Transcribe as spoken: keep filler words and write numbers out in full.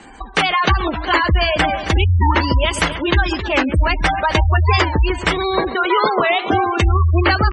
Espera, vamos a ver. Big booty, yes, we know you can twerk, but the question is, do you work?